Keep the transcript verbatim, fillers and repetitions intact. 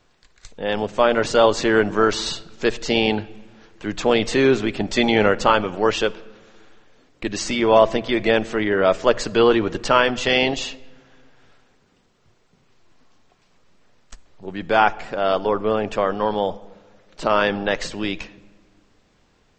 And we'll find ourselves here in verse fifteen through twenty-two as we continue in our time of worship. Good to see you all. Thank you again for your uh, flexibility with the time change. We'll be back, uh, Lord willing, to our normal time next week.